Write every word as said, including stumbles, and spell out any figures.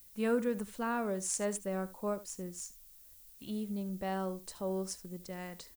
The odour of the flowers says they are corpses. The evening bell tolls for the dead.